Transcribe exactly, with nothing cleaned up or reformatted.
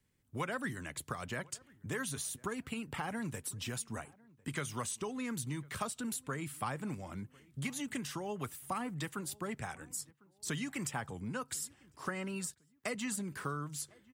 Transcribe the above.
Whatever your next project, there's a spray paint pattern that's just right. Because Rust-Oleum's new Custom Spray five in one gives you control with five different spray patterns. So you can tackle nooks, crannies, edges, and curves